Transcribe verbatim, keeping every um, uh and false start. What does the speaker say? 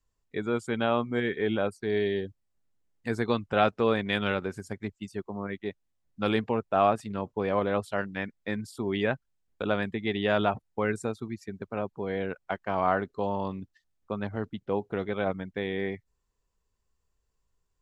Esa escena donde él hace ese contrato de Nen, ¿verdad? De ese sacrificio, como de que no le importaba si no podía volver a usar Nen en su vida, solamente quería la fuerza suficiente para poder acabar con, con Neferpitou. Creo que realmente